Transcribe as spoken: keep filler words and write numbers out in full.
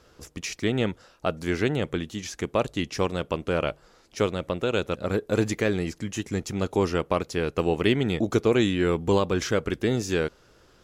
впечатлением от движения политической партии «Черная пантера». «Черная пантера» — это радикально исключительно темнокожая партия того времени, у которой была большая претензия